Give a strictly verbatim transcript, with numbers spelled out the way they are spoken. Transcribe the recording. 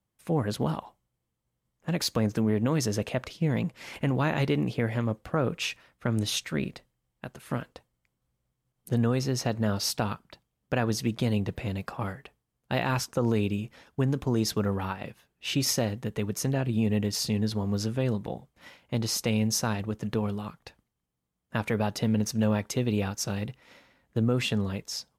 Four as well. That explains the weird noises I kept hearing, and why I didn't hear him approach from the street at the front. The noises had now stopped, but I was beginning to panic hard. I asked the lady when the police would arrive. She said that they would send out a unit as soon as one was available, and to stay inside with the door locked. After about ten minutes of no activity outside, the motion lights